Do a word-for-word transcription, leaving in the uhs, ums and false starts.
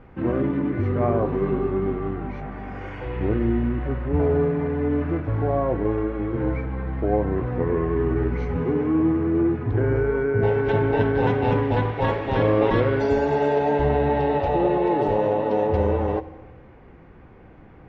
Rain showers, rain to grow the flowers for her first bouquet. But